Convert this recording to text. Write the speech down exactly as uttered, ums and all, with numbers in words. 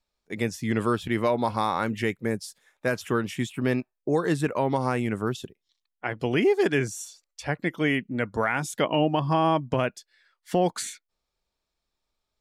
against the University of Omaha. I'm Jake Mintz. That's Jordan Schusterman. Or is it Omaha University? I believe it is technically Nebraska Omaha, but folks,